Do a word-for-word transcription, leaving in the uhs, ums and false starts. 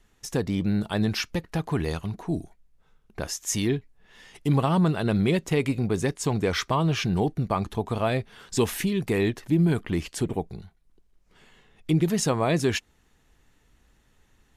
Mister Dieben einen spektakulären Coup. Das Ziel? Im Rahmen einer mehrtägigen Besetzung der spanischen Notenbankdruckerei so viel Geld wie möglich zu drucken. In gewisser Weise